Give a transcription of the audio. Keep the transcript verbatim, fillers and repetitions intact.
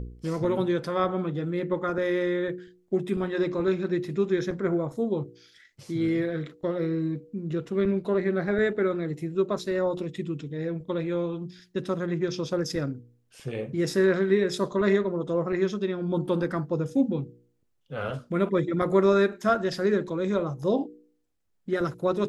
Yo me acuerdo cuando yo estaba, vamos, ya en mi época de último año de colegio, de instituto, yo siempre jugaba fútbol. Y el, el, yo estuve en un colegio en la G B, pero en el instituto pasé a otro instituto, que es un colegio de estos religiosos salesianos. Sí. Y ese, esos colegios, como todos los religiosos, tenían un montón de campos de fútbol. Ah. Bueno, pues yo me acuerdo de, de salir del colegio a las dos y a las cuatro